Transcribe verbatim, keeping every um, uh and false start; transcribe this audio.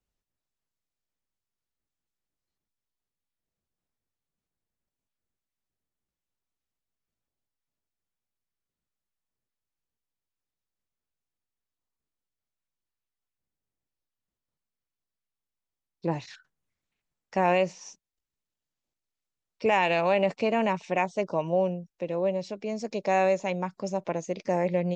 Claro, cada vez, claro, bueno, es que era una frase común, pero bueno, yo pienso que cada vez hay más cosas para hacer y cada vez los